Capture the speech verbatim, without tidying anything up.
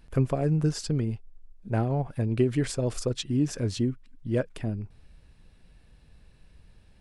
Confide this to me now and give yourself such ease as you yet can.